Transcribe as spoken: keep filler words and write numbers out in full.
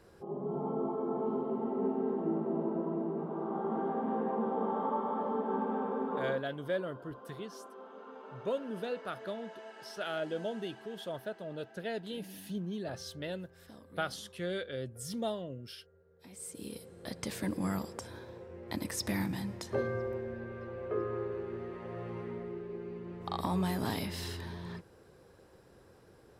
Euh, la nouvelle un peu triste. Bonne nouvelle par contre, ça, le monde des courses, en fait, on a très bien fini la semaine parce que euh, dimanche... I see a different world, an experiment. All my life,